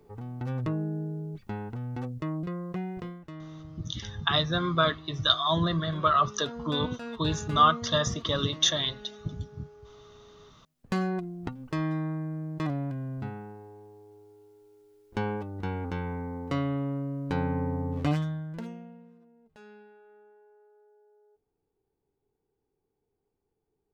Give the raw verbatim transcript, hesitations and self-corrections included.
Eisenberg is the only member of the group who is not classically trained.